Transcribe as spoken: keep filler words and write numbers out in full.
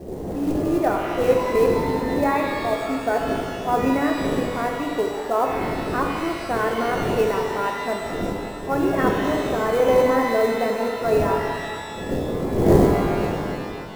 PV राकेशले CBI officer Avinash त्रिपाठीको शव आफ्नो कारमा फेला पार्छन् अनि आफ्नो कार्यालयमा लैजाने प्रयास